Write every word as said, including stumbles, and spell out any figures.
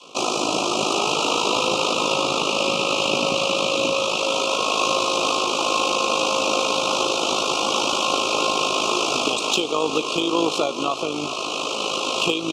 Just jiggle the cables, I've nothing. Key